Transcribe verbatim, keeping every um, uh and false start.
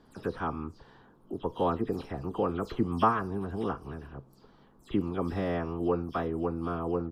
จะทำอุปกรณ์ที่เป็นแขนกลแล้วพิมพ์บ้านขึ้นมาทั้งหลังนะครับพิมพ์กำแพงวนไปวนมาวน